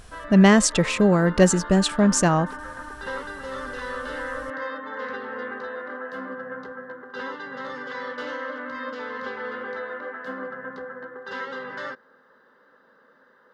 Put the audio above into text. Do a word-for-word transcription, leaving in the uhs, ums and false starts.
The master sure does his best for himself.